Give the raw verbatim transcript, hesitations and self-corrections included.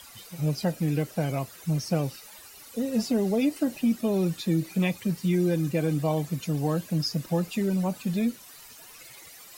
I'll certainly look that up myself. Is there a way for people to connect with you and get involved with your work and support you in what you do?